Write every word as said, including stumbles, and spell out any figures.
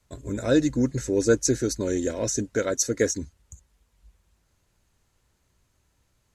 Und all die guten Vorsätze fürs neue Jahr sind bereits vergessen.